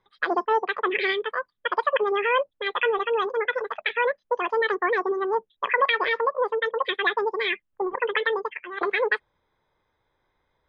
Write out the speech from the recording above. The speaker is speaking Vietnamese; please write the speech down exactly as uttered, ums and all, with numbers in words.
Tại vì về quê thì có cái tình họ hàng, có cái có thể tiếp xúc mọi người nhiều hơn, mà con người với con người những cái mối quan hệ nó sẽ phức tạp hơn á. Như kiểu ở trên thành phố này thì mình gần như kiểu không biết ai thì ai, không biết người xung quanh, không biết họ sao ở trên như thế nào, thì mình cũng không cần quan tâm đến việc họ đánh giá mình ta.